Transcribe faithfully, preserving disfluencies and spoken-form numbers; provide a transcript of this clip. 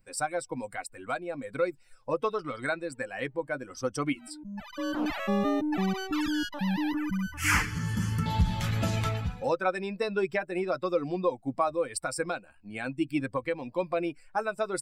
de sagas como Castlevania, Metroid o todos los grandes de la época de los ocho bits. Otra de Nintendo y que ha tenido a todo el mundo ocupado esta semana. Niantic y The Pokémon Company han lanzado